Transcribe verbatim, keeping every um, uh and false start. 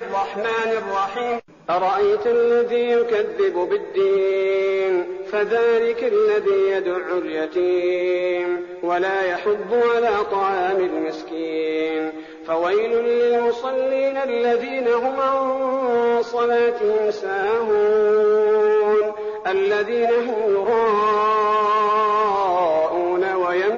الرحمن الرحيم أرأيت الذي يكذب بالدين فذلك الذي يدع اليتيم ولا يحض على طعام المسكين فويل للمصلين الذين هم عن صلاتهم ساهون الذين هم يراءون